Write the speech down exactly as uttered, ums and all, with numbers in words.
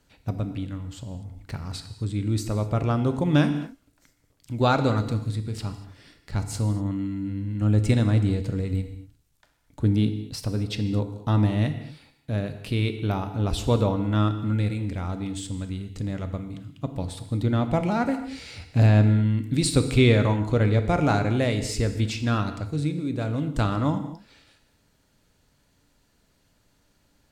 la bambina, non so, casca, così, lui stava parlando con me, guarda un attimo così, poi fa, cazzo, non, non le tiene mai dietro lei lì. Quindi stava dicendo a me eh, che la, la sua donna non era in grado, insomma, di tenere la bambina. A posto, continuava a parlare, ehm, visto che ero ancora lì a parlare, lei si è avvicinata così, lui da lontano